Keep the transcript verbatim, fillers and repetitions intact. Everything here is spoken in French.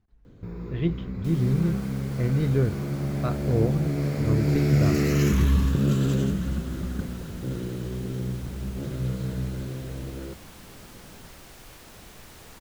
Rick Gilling est né le à Hoorn, dans les Pays-Bas.